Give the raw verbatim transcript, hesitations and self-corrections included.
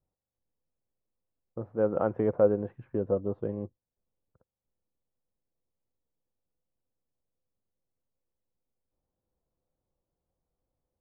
Das ist der einzige Teil, den ich gespielt habe, deswegen.